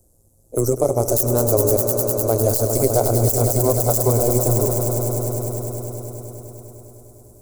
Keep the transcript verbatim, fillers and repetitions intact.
Europar Batasunean daude, baina zatiketa administratiboak asko eragiten du.